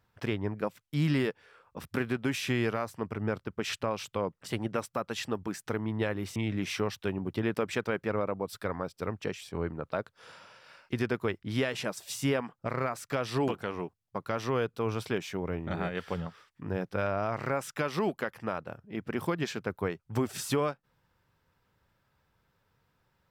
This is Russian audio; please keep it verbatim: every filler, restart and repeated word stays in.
тренингов, или в предыдущий раз, например, ты посчитал, что все недостаточно быстро менялись или еще что-нибудь, или это вообще твоя первая работа с Scrum-мастером, чаще всего именно так. И ты такой, я сейчас всем расскажу. Покажу. Покажу, это уже следующий уровень. Ага, я понял. Это расскажу, как надо. И приходишь и такой, вы все